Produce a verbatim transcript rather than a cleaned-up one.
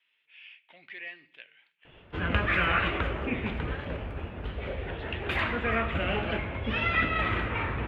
Konkurrenter.